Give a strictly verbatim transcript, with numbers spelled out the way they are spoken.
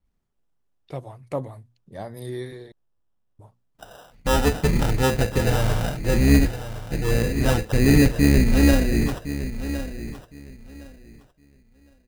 طبعا طبعا يعني. هذا الموضوع ده كده جميل، ولو اتكلمنا فيه من هنا